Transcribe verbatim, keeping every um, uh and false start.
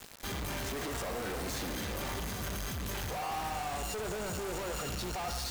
其实可以找那个容器。哇，这个真的是会很激发